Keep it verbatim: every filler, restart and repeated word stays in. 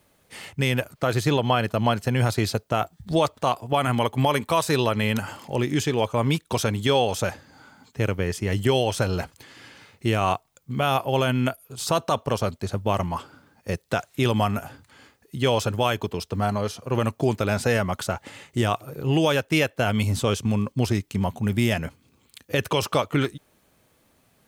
Niin taisi silloin mainita, mainitsen yhä siis, että vuotta vanhemmalla, kun mä olin kasilla, niin oli ysiluokalla Mikkosen Joose, terveisiä Jooselle. Ja mä olen sataprosenttisen varma, että ilman Joosen vaikutusta mä en olisi ruvennut kuuntelemaan C M X:ää ja luoja tietää, mihin se olisi mun musiikkimakuni vienyt. Et koska kyllä